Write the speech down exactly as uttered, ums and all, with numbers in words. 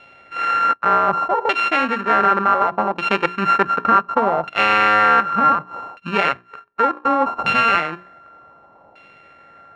A whole bunch changes going on in my life. I have to take a few sips of cocktail. Uh-huh. Yes, it is time